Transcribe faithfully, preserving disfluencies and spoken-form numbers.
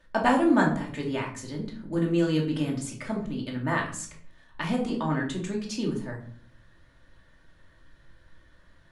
About a month after the accident, when Amelia began to see company in a mask, I had the honor to drink tea with her.